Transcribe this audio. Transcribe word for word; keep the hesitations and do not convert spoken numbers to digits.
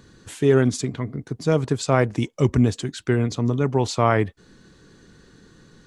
fear instinct on the conservative side, the openness to experience on the liberal side.